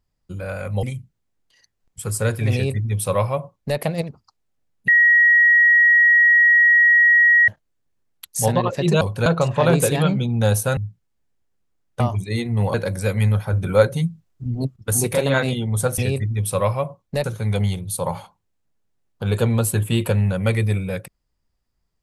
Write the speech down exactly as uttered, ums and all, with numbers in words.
الموضوع المسلسلات اللي جميل. شدتني بصراحة. ده كان امتى؟ السنة موضوع اللي ايه ده فاتت؟ ده كان طالع حديث تقريبا يعني؟ من سنة، اه. جزئين وثلاث أجزاء منه لحد دلوقتي. بس كان بيتكلم عن ايه؟ يعني مسلسل جميل. شدني بصراحة، ده. مسلسل كان جميل بصراحة. اللي كان ممثل فيه كان ماجد